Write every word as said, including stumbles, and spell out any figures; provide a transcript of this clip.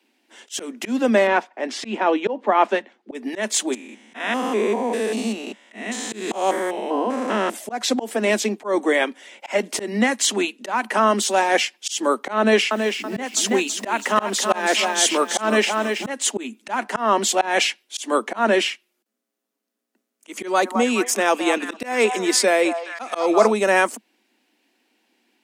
So do the math and see how you'll profit with NetSuite. Flexible financing program. Head to netsuite.com slash Smerconish. netsuite.com slash Smerconish. netsuite.com slash Smerconish. If you're like me, it's now the end of the day, and you say, uh-oh, what are we going to have for